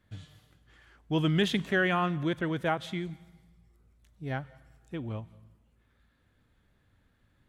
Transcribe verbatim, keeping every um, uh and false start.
Will the mission carry on with or without you? Yeah, it will.